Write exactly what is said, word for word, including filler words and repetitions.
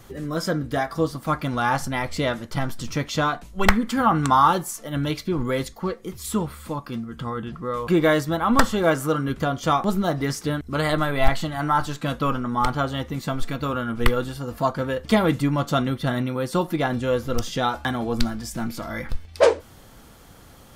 unless I'm that close to fucking last and I actually have attempts to trick shot. When you turn on mods and it makes people rage quit, it's so fucking retarded, bro. Okay guys, man, I'm gonna show you guys a little Nuketown shot. It wasn't that distant, but I had my reaction. I'm not just gonna throw it in a montage or anything, so I'm just gonna throw it in a video just for the fuck of it. Can't really do much on Nuketown anyway, so hopefully you guys enjoy this little shot. I know it wasn't that distant, I'm sorry.